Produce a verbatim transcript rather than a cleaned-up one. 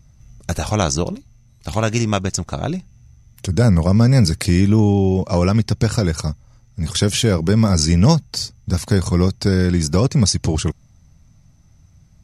אתה יכול לעזור לי? אתה יכול להגיד לי מה בעצם קרה לי? אתה יודע, נורא מעניין, זה כאילו העולם מתהפך עליך. אני חושב שהרבה מאזינות דווקא יכולות uh, להזדהות עם הסיפור שלך.